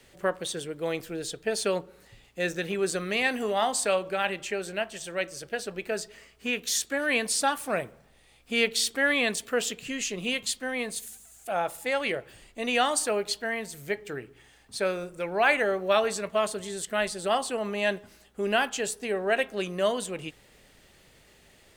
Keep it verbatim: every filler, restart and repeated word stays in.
purposes we're going through this epistle is that he was a man who also God had chosen not just to write this epistle because he experienced suffering. He experienced persecution. He experienced uh, failure. And he also experienced victory. So the writer, while he's an apostle of Jesus Christ, is also a man who not just theoretically knows what he